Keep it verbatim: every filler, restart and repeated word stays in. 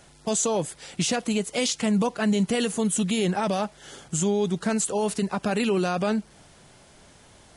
Pass auf, ich hatte jetzt echt keinen Bock, an den Telefon zu gehen, aber so, du kannst auch auf den Apparillo labern.